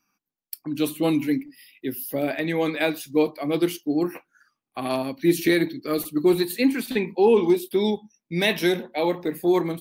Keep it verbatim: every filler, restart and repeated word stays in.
I'm just wondering if uh, anyone else got another score. Uh, please share it with us, because it's interesting always to measure our performance